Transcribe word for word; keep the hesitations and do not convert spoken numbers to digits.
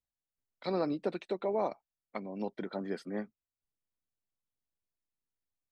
カナダに行った時とかは、あの、乗ってる感じですね。